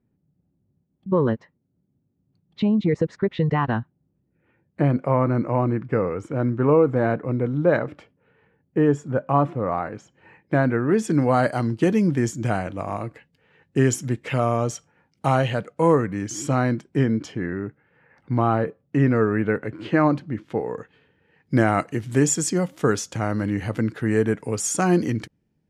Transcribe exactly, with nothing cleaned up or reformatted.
Bullet. Change your subscription data. And on and on it goes. And below that, on the left, is the authorize. Now, the reason why I'm getting this dialog is because I had already signed into my InnoReader account before. Now, if this is your first time and you haven't created or signed into